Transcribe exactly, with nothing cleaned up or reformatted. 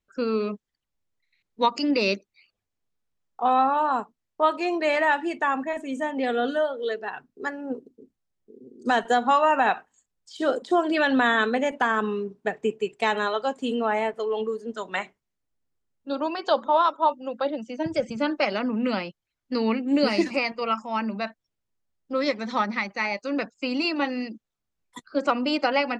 คือ Walking Dead อ๋อ Walking Dead อะพี่ตามแค่ซีซั่นเดียวแล้วเลิกเลยแบบมันอาจจะเพราะว่าแบบช่วงช่วงที่มันมาไม่ได้ตามแบบติดติดกันนะแล้วก็ทิ้งไว้อะตกลงดูจนจบไหมหนูดูไม่จบเพราะว่าพอหนูไปถึงซีซั่นเจ็ดซีซั่นแปดแล้วหนูเหนื่อยหนูเหนื่อยแทนตัวละครหนูแบบหนูอยากจะถอนหายใจอะจนแบบซีรีส์มันคือซอมบี้ตอนแรกมัน